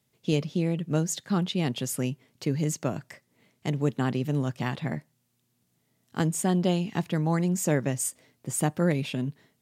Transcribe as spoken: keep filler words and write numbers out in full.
He adhered most conscientiously to his book and would not even look at her. On Sunday, after morning service, the separation,